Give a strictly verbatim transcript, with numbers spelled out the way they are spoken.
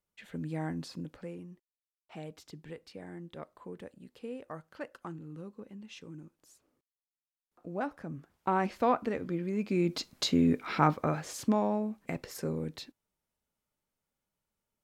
from Yarns from the Plane, head to brit yarn dot co dot U K or click on the logo in the show notes. Welcome. I thought that it would be really good to have a small episode